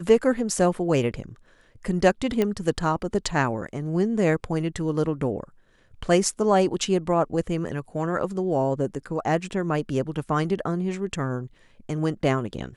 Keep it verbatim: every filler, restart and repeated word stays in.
Vicar himself awaited him, conducted him to the top of the tower, and when there pointed to a little door, placed the light which he had brought with him in a corner of the wall that the coadjutor might be able to find it on his return, and went down again.